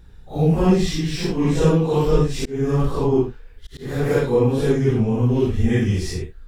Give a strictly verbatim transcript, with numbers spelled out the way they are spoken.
কোম্পানির শীর্ষ পরিচালক কর্তাদের ছেড়ে দেওয়ার খবর সেখানকার কর্মচারীদের মনোবল ভেঙে দিয়েছে।